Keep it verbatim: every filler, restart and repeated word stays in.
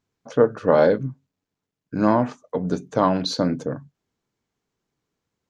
Butler Drive, north of the town centre.